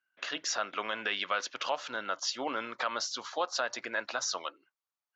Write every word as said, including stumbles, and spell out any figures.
Kriegshandlungen der jeweils betroffenen Nationen kam es zu vorzeitigen Entlassungen.